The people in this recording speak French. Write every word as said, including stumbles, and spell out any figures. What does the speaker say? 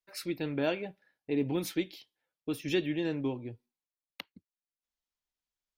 Saxe-Wittenberg et les Brunswick au sujet du Lunenburg.